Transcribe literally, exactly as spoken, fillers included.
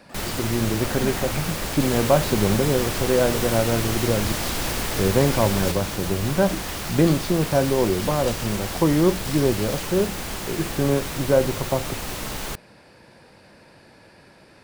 Girdiğimde de karikatür çizilmeye başladığımda ve o tereyağıyla beraber böyle birazcık e, renk almaya başladığımda benim için yeterli oluyor. Baharatını da koyup güvece atıp üstünü güzelce kapattık.